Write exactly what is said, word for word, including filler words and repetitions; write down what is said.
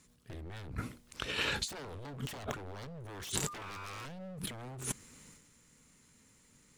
Amen. So, Luke chapter one, verses thirty-nine through